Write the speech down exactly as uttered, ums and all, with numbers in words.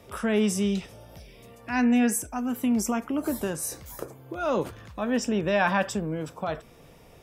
crazy. And there's other things like, look at this. Whoa, obviously there I had to move quite